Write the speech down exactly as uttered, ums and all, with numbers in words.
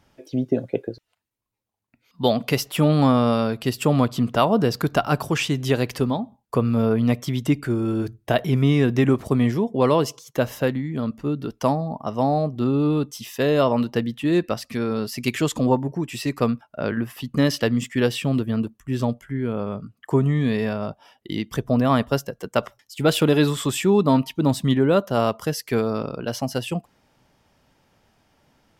activité en quelque sorte. Bon, question, euh, question moi qui me taraude, est-ce que tu as accroché directement comme euh, une activité que tu as aimée dès le premier jour, ou alors est-ce qu'il t'a fallu un peu de temps avant de t'y faire, avant de t'habituer, parce que c'est quelque chose qu'on voit beaucoup, tu sais, comme euh, le fitness, la musculation devient de plus en plus euh, connu et, euh, et prépondérant, et presque, t'as, t'as, si tu vas sur les réseaux sociaux, dans, un petit peu dans ce milieu-là, tu as presque euh, la sensation